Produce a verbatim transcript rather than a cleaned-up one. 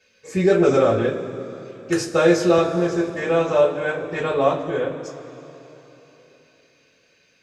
figure नजर आ जाए कि सताइस लाख में से तेरह हजार जो है, तेरह लाख जो है